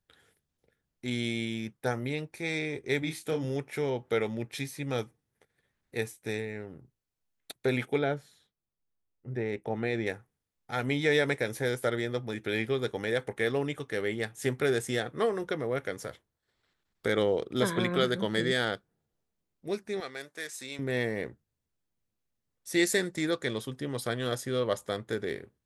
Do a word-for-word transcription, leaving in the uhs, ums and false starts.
Y también que he visto mucho, pero muchísimas, este, películas de comedia. A mí yo ya me cansé de estar viendo muy películas de comedia porque es lo único que veía. Siempre decía, no, nunca me voy a cansar. Pero las Ah, películas de ok. comedia últimamente sí me, sí he sentido que en los últimos años ha sido bastante de